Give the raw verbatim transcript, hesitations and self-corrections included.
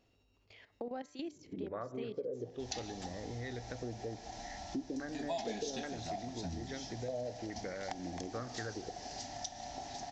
هو سي اس فري مش وبعض الفرق ستيجز. اللي بتوصل للنهائي هي اللي بتاخد الجايزة. في كمان اه كأس بس العالم في تفرق ليج اوف سنة ليجند ده بيبقى المهرجان كده بيبقى